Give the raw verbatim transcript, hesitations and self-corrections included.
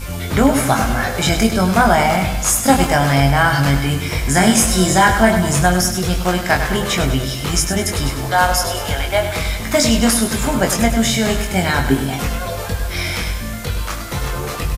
Doufám, že tyto malé, stravitelné náhledy zajistí základní znalosti několika klíčových historických událostí i lidem, kteří dosud vůbec netušili, která by je.